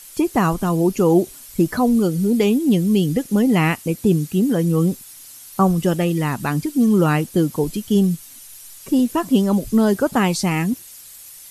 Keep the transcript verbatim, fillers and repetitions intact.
chế tạo tàu vũ trụ thì không ngừng hướng đến những miền đất mới lạ để tìm kiếm lợi nhuận. Ông cho đây là bản chất nhân loại từ cổ chí kim. Khi phát hiện ở một nơi có tài sản,